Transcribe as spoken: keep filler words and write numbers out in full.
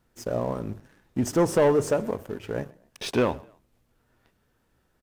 sell, and you'd still sell the subwoofers, right? Still.